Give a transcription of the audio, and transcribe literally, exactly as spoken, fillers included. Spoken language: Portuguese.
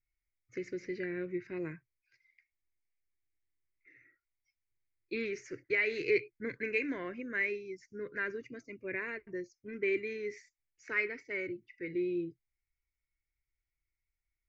Não sei se você já ouviu falar. Isso. E aí, e- nu- ninguém morre, mas no- nas últimas temporadas, um deles sai da série. Tipo, ele